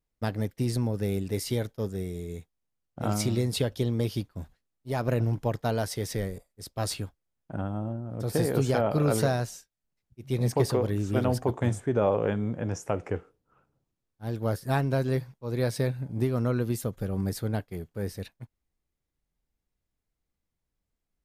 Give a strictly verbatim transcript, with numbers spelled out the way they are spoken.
magnetismo del desierto de el ah. silencio aquí en México y abren un portal hacia ese espacio. Ah, Entonces okay. tú o ya sea, cruzas algo, y tienes poco, que sobrevivir. Suena un poco inspirado en, en Stalker. Algo así. Ándale, podría ser. Digo, no lo he visto, pero me suena que puede ser.